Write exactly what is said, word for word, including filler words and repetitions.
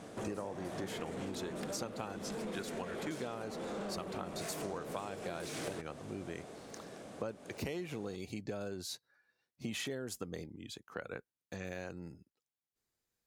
did all the additional music. And sometimes it's just one or two guys, sometimes it's four or five guys, depending on the movie. But occasionally he does, he shares the main music credit. And